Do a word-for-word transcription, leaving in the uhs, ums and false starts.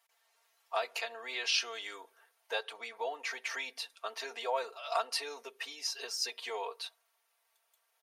I can reassure you that we won't retreat until the oil, until the peace is secured.